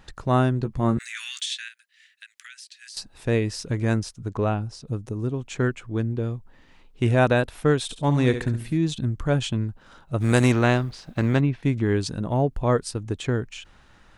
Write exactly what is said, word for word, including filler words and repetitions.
climbed upon the old shed and pressed his face against the glass of the little church window. He had at first only a confused impression of many lamps and many figures in all parts of the church.